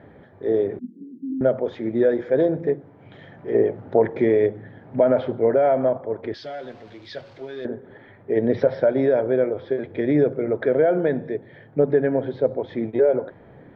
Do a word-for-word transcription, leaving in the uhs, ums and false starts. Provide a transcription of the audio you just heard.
eh, una posibilidad diferente, eh, porque van a su programa, porque salen, porque quizás pueden en esas salidas ver a los seres queridos, pero los que realmente no tenemos esa posibilidad, los que